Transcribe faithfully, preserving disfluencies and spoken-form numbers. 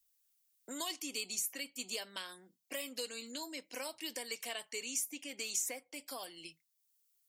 Molti dei distretti di Amman prendono il nome proprio dalle caratteristiche dei sette colli.